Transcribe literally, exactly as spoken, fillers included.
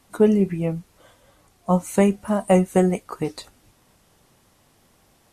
equilibrium of vapor over liquid.